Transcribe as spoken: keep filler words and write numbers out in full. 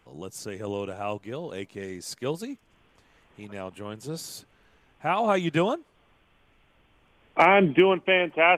Well, let's say hello to Hal Gill, a k a. Skillsy. He now joins us. Hal, how you doing? I'm doing fantastic.